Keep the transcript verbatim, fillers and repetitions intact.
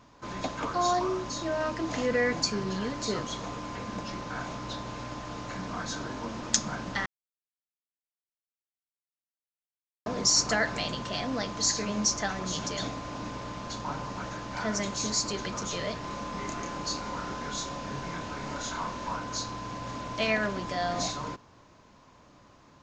on your computer to YouTube. Uh, start Manicam like the screen's telling me to, because I'm too stupid to do it. There we go.